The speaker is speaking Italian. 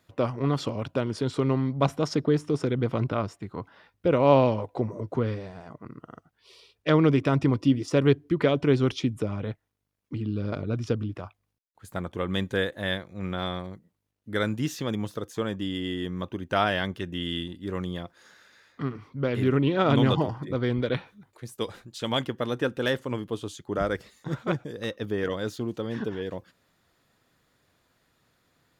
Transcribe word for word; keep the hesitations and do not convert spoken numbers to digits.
Ta una sorta, nel senso non bastasse questo sarebbe fantastico, però comunque è un è uno dei tanti motivi, serve più che altro a esorcizzare il la disabilità. Questa naturalmente è una grandissima dimostrazione di maturità e anche di ironia. Mh, beh, E l'ironia non ne da ho tutti. da vendere. Questo ci siamo anche parlati al telefono, vi posso assicurare che è è vero, è assolutamente vero.